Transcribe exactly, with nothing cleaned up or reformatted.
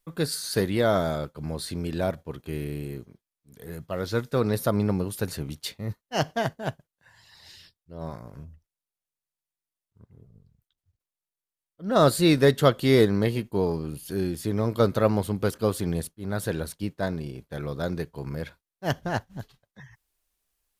Creo que sería como similar porque, eh, para serte honesta, a mí no me gusta el ceviche. No. No, sí, de hecho aquí en México, si, si no encontramos un pescado sin espinas, se las quitan y te lo dan de comer.